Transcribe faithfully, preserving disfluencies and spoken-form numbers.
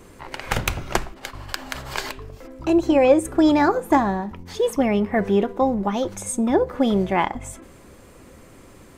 And here is Queen Elsa. She's wearing her beautiful white Snow Queen dress.